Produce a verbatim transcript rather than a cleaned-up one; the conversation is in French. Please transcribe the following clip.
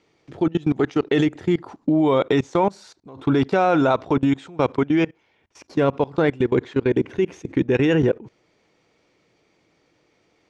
produisent une voiture électrique ou euh, essence, dans tous les cas, la production va polluer. Ce qui est important avec les voitures électriques, c'est que derrière, il y a